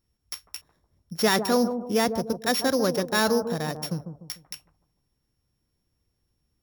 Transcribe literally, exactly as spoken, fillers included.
Jatau ya tafi ƙasar waje ƙaro karatu.